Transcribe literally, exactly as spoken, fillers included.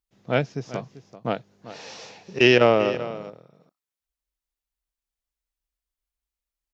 Ouais, c'est ça. Ouais. Et, euh,